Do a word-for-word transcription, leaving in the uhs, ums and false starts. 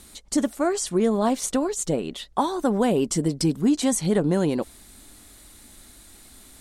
to the first real-life store stage, all the way to the did we just hit a million...